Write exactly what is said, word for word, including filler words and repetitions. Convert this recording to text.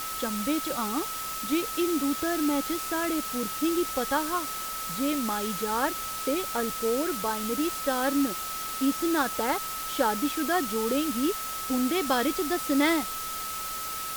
चंभे च आं जे हिंदू धर्मै च साढ़े पुरखें गी पता हा जे माइजार ते अल्कोर बाइनरी स्टार न, इस नातै शादीशुदा जोड़ें गी उं'दे बारे च दस्सना ऐ।